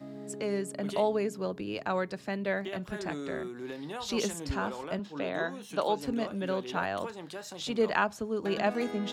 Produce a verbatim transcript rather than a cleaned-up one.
is and okay. always will be our defender and protector. She is tough and fair, the ultimate middle child. She did absolutely everything she